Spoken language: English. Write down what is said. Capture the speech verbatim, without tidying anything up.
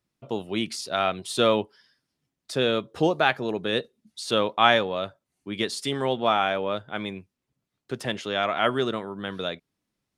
couple of weeks. Um, so to pull it back a little bit, so Iowa, we get steamrolled by Iowa. I mean, potentially, I don't, I really don't remember that.